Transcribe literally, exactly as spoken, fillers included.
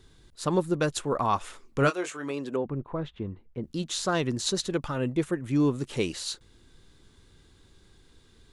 Some of the bets were off, but others remained an open question, and each side insisted upon a different view of the case.